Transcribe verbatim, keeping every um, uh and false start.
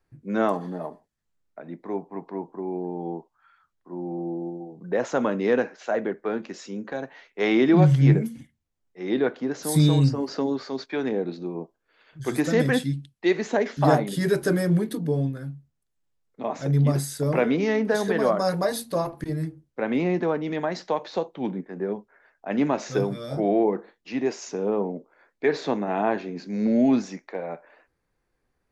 Não, não. Ali pro, pro, pro, pro, pro... Dessa maneira, Cyberpunk, assim, cara, é ele e o Akira. Uhum. É ele e o Akira são, são, Sim, são, são, são os pioneiros do... Porque sempre justamente. teve E, e sci-fi, né? Akira também é muito bom, né? A Nossa, Akira, pra animação, mim ainda é o acho que é ma- melhor. ma- mais top, né? Pra mim ainda é o anime mais top, só tudo, entendeu? Animação, Aham. cor, direção, personagens, música.